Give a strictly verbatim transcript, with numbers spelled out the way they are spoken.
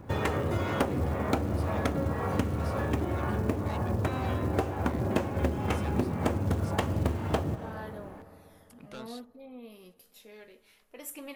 Entonces, oye, qué chévere. Pero es que mira